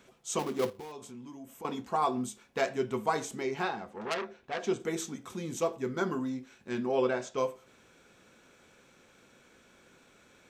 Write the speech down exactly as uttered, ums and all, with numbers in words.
some of your bugs and little funny problems that your device may have, all right? That just basically cleans up your memory and all of that stuff.